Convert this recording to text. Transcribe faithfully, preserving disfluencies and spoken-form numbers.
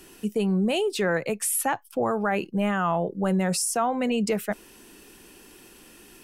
anything major, except for right now when there's so many different